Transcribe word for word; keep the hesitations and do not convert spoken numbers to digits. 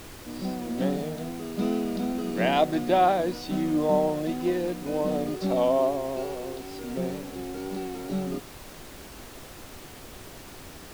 Man, grab the dice, you only get one toss, man.